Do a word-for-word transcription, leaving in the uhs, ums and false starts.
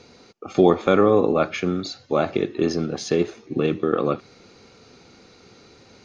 For federal elections, Blackett is in the safe Labour electorate.